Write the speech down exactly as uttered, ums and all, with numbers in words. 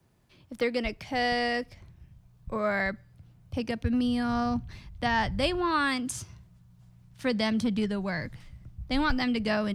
if they're gonna cook or pick up a meal, that they want for them to do the work. They want them to go and